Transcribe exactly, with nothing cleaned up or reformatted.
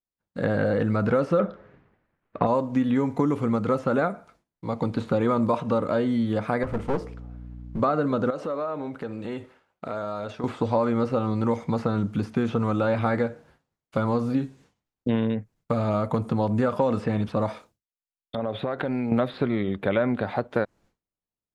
آه، المدرسة. أقضي اليوم كله في المدرسة لعب. ما كنتش تقريبا بحضر أي حاجة في الفصل. بعد المدرسة بقى ممكن إيه، آه، أشوف صحابي مثلا ونروح مثلا البلاي ستيشن ولا أي حاجة. فاهم قصدي؟ امم فكنت مقضيها خالص يعني بصراحة. انا بصراحه كان نفس الكلام، ك- حتى